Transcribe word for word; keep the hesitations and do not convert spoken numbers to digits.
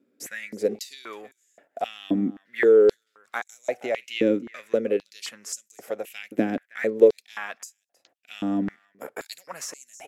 things, and two, um, you're, I, I like the idea of, of limited editions simply for the fact that I look at, um, I don't want to say in an